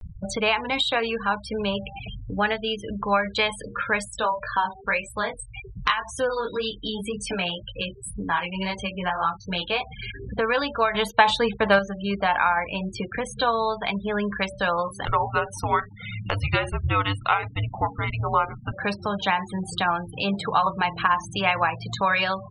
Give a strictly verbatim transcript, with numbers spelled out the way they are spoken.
Today I'm going to show you how to make one of these gorgeous crystal cuff bracelets. Absolutely easy to make. It's not even going to take you that long to make it. But they're really gorgeous, especially for those of you that are into crystals and healing crystals and all that sort. As you guys have noticed, I've been incorporating a lot of the crystal gems and stones into all of my past D I Y tutorials.